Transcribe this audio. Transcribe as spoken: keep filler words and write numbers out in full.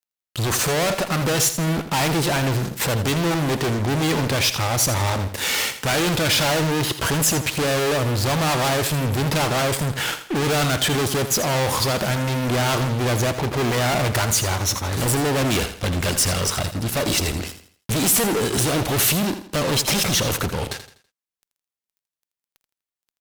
sofort am besten eigentlich eine Verbindung mit dem Gummi und der Straße haben. Weil unterscheiden sich prinzipiell ähm, Sommerreifen, Winterreifen oder natürlich jetzt auch seit einigen Jahren wieder sehr populär äh, Ganzjahresreifen. Da sind wir bei mir, bei den Ganzjahresreifen, die fahre ich nämlich. Wie ist denn äh, so ein Profil bei euch technisch aufgebaut?